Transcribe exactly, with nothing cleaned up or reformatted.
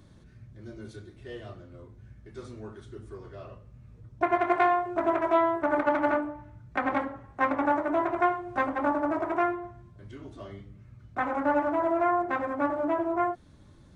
and then there's a decay on the note, it doesn't work as good for legato. And dual tonguing.